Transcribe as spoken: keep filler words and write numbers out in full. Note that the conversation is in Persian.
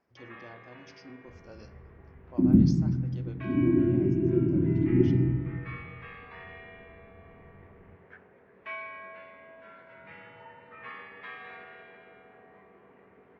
که رو گردنش چوب افتاده. باورش سخته که ببینی بابای عزیزت داره پیر میشه.